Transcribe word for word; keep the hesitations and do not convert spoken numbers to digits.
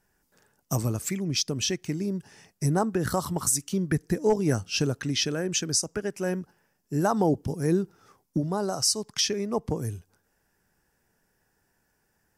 אבל אפילו משתמשי כלים אינם בהכרח מחזיקים בתיאוריה של הכלי שלהם שמספרת להם למה הוא פועל ומה לעשות כשאינו פועל.